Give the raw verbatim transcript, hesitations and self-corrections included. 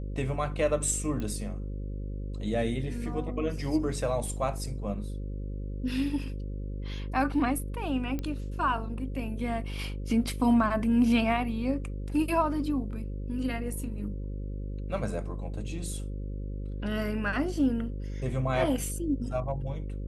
teve uma queda absurda, assim, ó. E aí ele ficou Nossa. trabalhando de Uber, sei lá, uns quatro, cinco anos. É o que mais tem, né? Que falam que tem, que é gente formada em engenharia que roda de Uber, engenharia civil. Não, mas é por conta disso. É, imagino. Teve uma é, época sim. que usava muito.